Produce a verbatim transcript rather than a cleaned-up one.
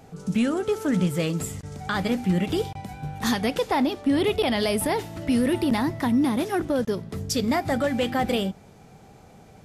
Beautiful designs, ಆದ್ರೆ purity? ಅದಕ್ಕೆ ತಾನೇ ಪ್ಯೂರಿಟಿ ಅನಲೈಸರ್. ಪ್ಯೂರಿಟಿನ ಕಣ್ಣಾರೆ ನೋಡ್ಬೋದು. ಚಿನ್ನ ತಗೊಳ್ಬೇಕಾದ್ರೆ